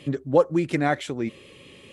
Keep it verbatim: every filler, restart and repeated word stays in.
what we can actually